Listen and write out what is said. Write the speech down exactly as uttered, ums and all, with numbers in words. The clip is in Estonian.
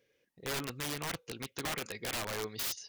Ei olnud meie noortel mitte kordagi äravajumist.